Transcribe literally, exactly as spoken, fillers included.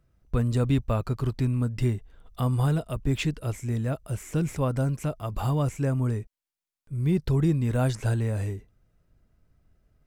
पंजाबी पाककृतींमध्ये आम्हाला अपेक्षित असलेल्या अस्सल स्वादांचा अभाव असल्यामुळे मी थोडी निराश झाले आहे.